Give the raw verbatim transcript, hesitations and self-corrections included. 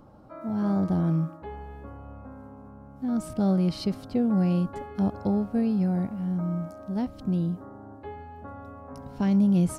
Well done. Now slowly shift your weight uh, over your um, left knee, finding a